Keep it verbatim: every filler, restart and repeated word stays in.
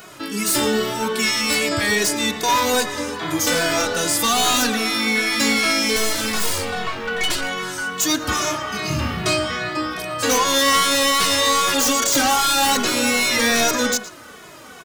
И звуки песни той душе отозвались. Чуть по... Но журчание ручья